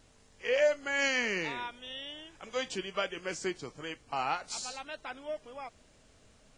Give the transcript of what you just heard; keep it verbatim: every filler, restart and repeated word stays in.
Amen. Amen. I'm going to deliver the message to three parts.